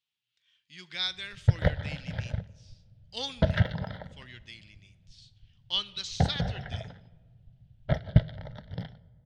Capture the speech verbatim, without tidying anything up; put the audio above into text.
You gather for your daily needs. Only for your daily needs. On the Saturday,